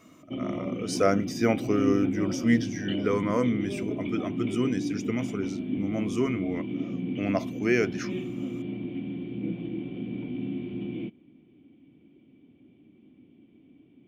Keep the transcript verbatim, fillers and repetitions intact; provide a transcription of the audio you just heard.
Heu, ça a mixé entre, heu, du all switch, du de la home à home, mais sur un peu un peu de zone et c'est justement sur les z moments de zone où, heu, où on a retrouvé, heu, des choses